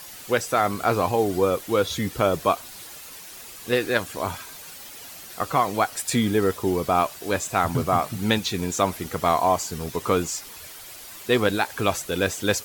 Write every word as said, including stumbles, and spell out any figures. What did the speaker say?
West Ham as a whole were, were superb, but they, they, uh, I can't wax too lyrical about West Ham without mentioning something about Arsenal, because they were lacklustre. Let's let's